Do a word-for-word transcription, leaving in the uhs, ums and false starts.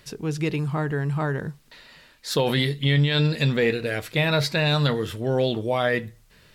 It was getting harder and harder. Soviet Union invaded Afghanistan. There was worldwide